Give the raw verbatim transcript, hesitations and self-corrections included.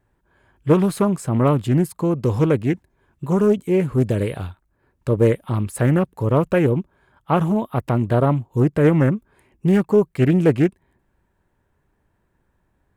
ᱞᱚᱞᱚᱥᱚᱝ ᱥᱟᱢᱲᱟᱣ ᱡᱤᱱᱤᱥ ᱠᱚ ᱫᱚᱦᱚ ᱞᱟᱹᱜᱤᱫ ᱜᱚᱲᱚᱤᱪᱼᱮ ᱦᱩᱭ ᱫᱟᱲᱮᱭᱟᱜᱼᱟ, ᱛᱚᱵᱮ ᱟᱢ ᱥᱟᱭᱤᱱ ᱟᱯ ᱠᱚᱨᱟᱣ ᱛᱟᱭᱚᱢ ᱟᱨᱦᱚᱸ ᱟᱛᱟᱝ ᱫᱟᱨᱟᱢ ᱦᱩᱭ ᱛᱟᱭᱚᱢᱮᱢ ᱱᱤᱭᱟᱹ ᱠᱚ ᱠᱤᱨᱤᱧ ᱞᱟᱹᱜᱤᱫ